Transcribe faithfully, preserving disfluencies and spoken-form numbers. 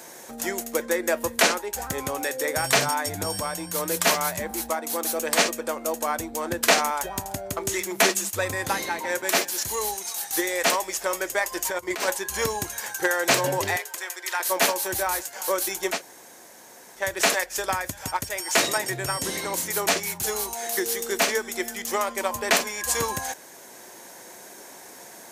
youth, but they never found it. And on that day I die, ain't nobody gonna cry. Everybody wanna go to heaven, but don't nobody wanna die. I'm getting bitches played it like I am Ebenezer Scrooge. Dead homies coming back to tell me what to do. Paranormal activity like on Poltergeist or the can't snatch your life. I can't explain it and I really don't see no need to. Cause you could feel me if you drunk it off that weed too.